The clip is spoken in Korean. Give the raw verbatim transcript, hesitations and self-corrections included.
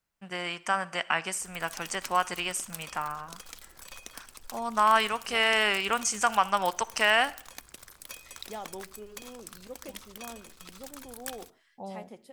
네, 일단은 네, 알겠습니다. 결제 도와드리겠습니다. 어, 나 이렇게 이런 진상 만나면 어떡해? 야, 너 그래도 이렇게 그냥 이 정도로 잘 어, 대처